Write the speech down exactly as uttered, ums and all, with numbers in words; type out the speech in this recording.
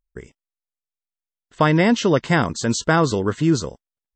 Financial accounts and spousal refusal.